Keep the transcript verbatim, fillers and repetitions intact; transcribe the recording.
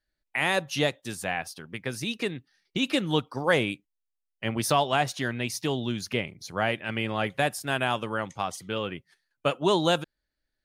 abject disaster because he can he can look great, and we saw it last year, and they still lose games, right? I mean, like, that's not out of the realm possibility. But Will Levis